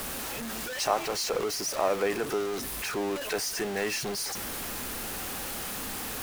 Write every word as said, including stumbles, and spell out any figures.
charter services are available to destinations